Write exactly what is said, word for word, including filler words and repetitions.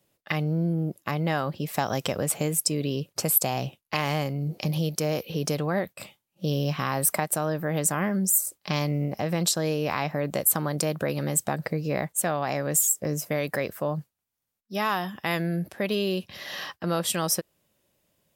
I, I know he felt like it was his duty to stay. And and he did he did work. He has cuts all over his arms. And eventually I heard that someone did bring him his bunker gear. So I was, I was very grateful. Yeah, I'm pretty emotional. So